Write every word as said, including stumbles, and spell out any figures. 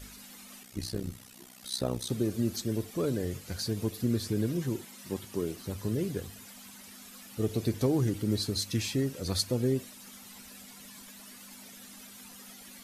Když jsem sám v sobě vnitřně odpojený, tak se od té mysli nemůžu odpojit, to jako nejde. Proto ty touhy tu mysl stišit a zastavit